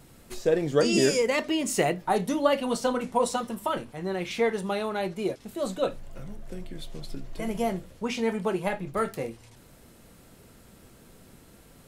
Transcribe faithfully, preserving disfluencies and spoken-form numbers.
Settings right yeah, here. That being said, I do like it when somebody posts something funny, and then I share it as my own idea. It feels good. I don't think you're supposed to do Then again, wishing everybody happy birthday